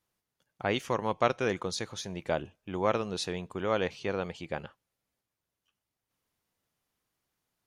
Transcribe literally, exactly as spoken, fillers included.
Ahí formó parte del Consejo Sindical, lugar donde se vinculó a la izquierda mexicana.